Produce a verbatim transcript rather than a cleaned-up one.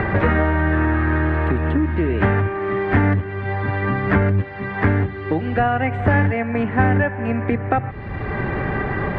Unggal reksa demi harap ngimpi pap